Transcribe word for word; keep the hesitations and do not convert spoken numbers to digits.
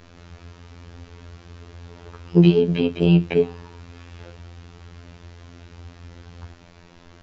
Би-би-би-би.